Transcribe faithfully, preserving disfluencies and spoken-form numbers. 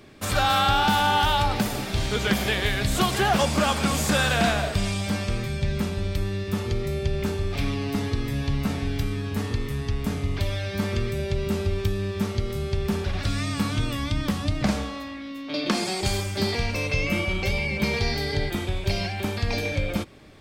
Řekni, co tě opravdu sere.